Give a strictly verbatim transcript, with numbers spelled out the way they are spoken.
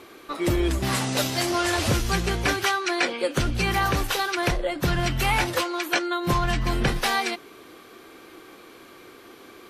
Yo tengo la culpa que tú llames, que tú quieras buscarme. Recuerda que uno se enamora con